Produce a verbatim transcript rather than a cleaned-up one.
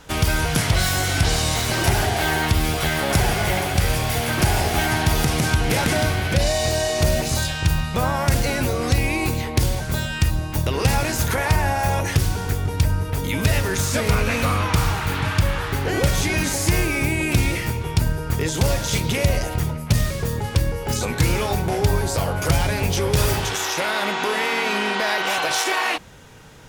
Is what you get. Some good old boys are pride and joy, just trying to bring back the shine.